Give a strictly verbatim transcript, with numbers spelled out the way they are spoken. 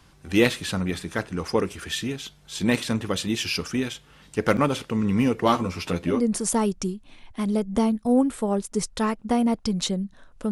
διέσχισαν βιαστικά τη λεωφόρο Κηφισίας, συνέχισαν τη Βασιλίση Σοφίας και περνώντας από το μνημείο του άγνωστου στρατιώτη